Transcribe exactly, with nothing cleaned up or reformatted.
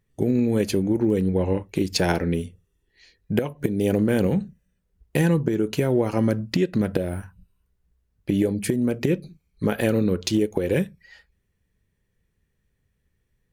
gungweco gurweny woko ki caroni. Dok pi nino meno en obedo ki awaka madit mada. Pi yom cwiny madit ma en ongo tye kwede